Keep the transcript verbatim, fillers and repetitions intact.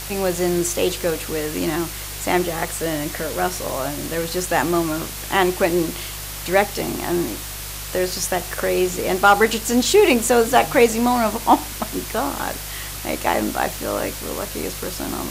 He was in Stagecoach with, you know, Sam Jackson and Kurt Russell, and there was just that moment of, and Quentin directing, and there's just that crazy, and Bob Richardson shooting, so it's that crazy moment of, oh my God, like I'm, I feel like the luckiest person on